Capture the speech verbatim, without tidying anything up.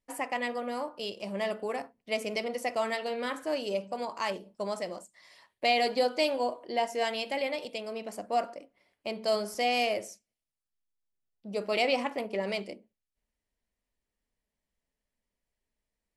sacan algo nuevo y es una locura. Recientemente sacaron algo en marzo y es como, ay, ¿cómo hacemos? Pero yo tengo la ciudadanía italiana y tengo mi pasaporte. Entonces, yo podría viajar tranquilamente.